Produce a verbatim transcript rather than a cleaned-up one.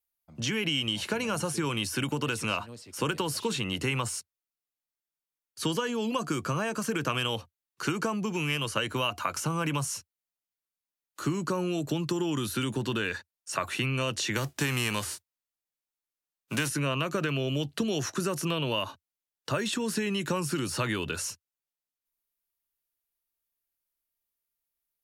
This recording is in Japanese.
ジュエリーに光が差すようにすることですが、それと少し似ています。素材をうまく輝かせるための空間部分への細工はたくさんあります。空間をコントロールすることで作品が違って見えます。ですが中でも最も複雑なのは対称性に関する作業です。